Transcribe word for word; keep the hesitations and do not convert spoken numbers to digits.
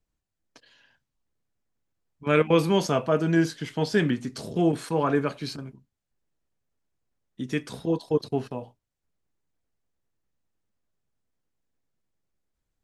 Malheureusement, ça n'a pas donné ce que je pensais, mais il était trop fort à Leverkusen. Il était trop, trop, trop fort.